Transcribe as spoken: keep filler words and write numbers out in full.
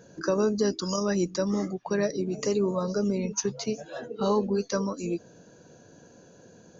bikaba byatuma bahitamo gukora ibitari bubangamire inshuti aho guhitamo ibikaze